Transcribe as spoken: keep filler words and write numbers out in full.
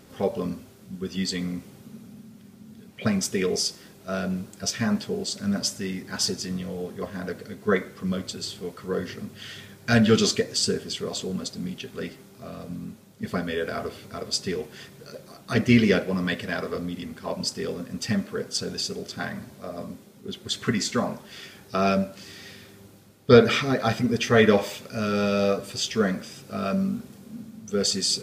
problem with using plain steels um, as hand tools, and that's the acids in your, your hand are, are great promoters for corrosion. And you'll just get the surface rust almost immediately um, if I made it out of, out of a steel. Uh, ideally, I'd want to make it out of a medium carbon steel and, and temper it, so this little tang um, was, was pretty strong. Um, but I, I think the trade-off uh, for strength um, versus